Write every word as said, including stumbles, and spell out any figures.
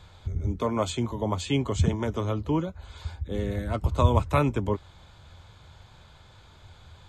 en torno a cinco coma cinco o seis metros de altura. Eh, ha costado bastante porque